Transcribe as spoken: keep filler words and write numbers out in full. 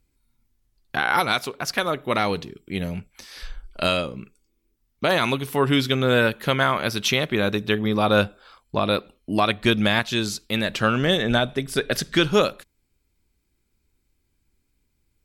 I don't know. That's that's kind of like what I would do, you know. Um, but yeah, I'm looking forward to who's going to come out as a champion. I think there are going to be a lot of, lot of, lot of good matches in that tournament, and I think it's a, it's a good hook.